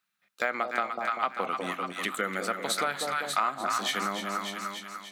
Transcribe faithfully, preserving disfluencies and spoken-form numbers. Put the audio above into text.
témata a podobně. Děkujeme za poslech a naslyšenou.